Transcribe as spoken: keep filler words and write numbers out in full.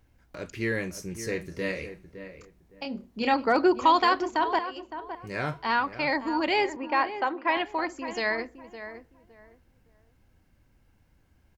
appearance and save the day. And, you know, Grogu you called know, Grogu out to somebody. Out to somebody. Yeah. I don't yeah. care who it is. We got some kind of Force user.